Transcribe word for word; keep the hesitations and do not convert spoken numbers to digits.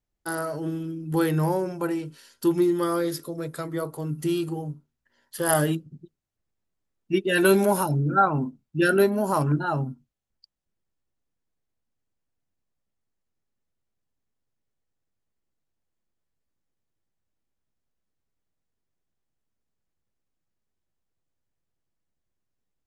un buen hombre, tú misma ves cómo he cambiado contigo, o sea, y, y ya lo hemos hablado, ya lo hemos hablado.